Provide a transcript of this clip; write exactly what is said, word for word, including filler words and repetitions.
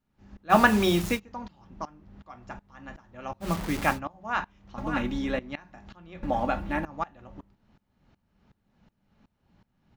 แล้วมันมีซี่ที่ต้องถอนตอนก่อนจัดฟันนะจ๊ะเดี๋ยวเราค่อยมาคุยกันเนาะว่าถอนตรงไหนดีอะไรเงี้ยแต่เท่านี้หมอแบบแนะนำว่าเดี๋ยวเรา